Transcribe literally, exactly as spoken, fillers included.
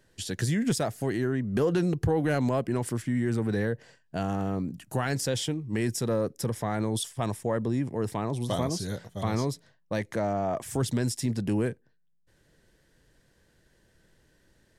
Because you were just at Fort Erie, building the program up, you know, for a few years over there. Um, grind session made it to the to the finals, Final Four, I believe, or the finals was finals, the finals, yeah, finals. finals. Like uh, first men's team to do it.